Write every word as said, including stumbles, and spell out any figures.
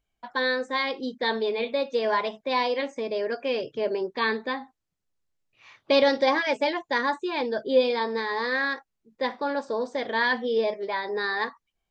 panza y también el de llevar este aire al cerebro que, que me encanta. Pero entonces a veces lo estás haciendo y de la nada estás con los ojos cerrados y de la nada